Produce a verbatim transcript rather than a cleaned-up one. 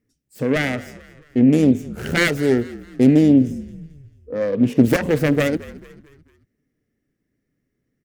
Saras, it means Chazer, it means uh, Mishkevzacho sometimes.